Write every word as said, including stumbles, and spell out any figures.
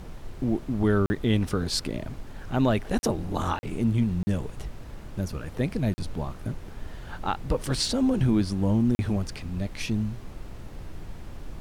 w- we're in for a scam. I'm like, that's a lie, and you know it. That's what I think, and I just block them. Uh, but for someone who is lonely, who wants connection,